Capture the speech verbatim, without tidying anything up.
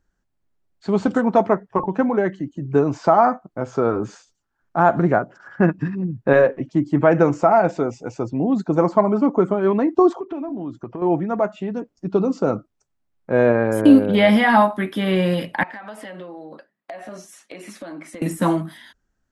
Se você perguntar para qualquer mulher que, que dançar essas. Ah, obrigado. É, que, que vai dançar essas, essas músicas, elas falam a mesma coisa. Falam, eu nem tô escutando a música, eu tô ouvindo a batida e tô dançando. Sim, e é É, real, porque acaba sendo essas, esses funks, eles são